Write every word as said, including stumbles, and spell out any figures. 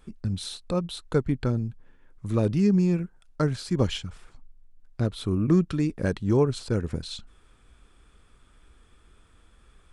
and Stabskapitan Vladimir Artsibashev. Absolutely at your service.